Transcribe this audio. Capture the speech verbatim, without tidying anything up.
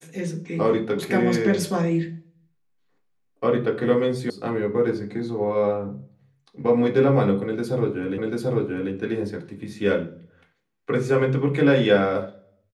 eso que Ahorita buscamos que, persuadir. ahorita que lo mencionas, a mí me parece que eso va, va muy de la mano con el desarrollo de la, con el desarrollo de la inteligencia artificial, precisamente porque la I A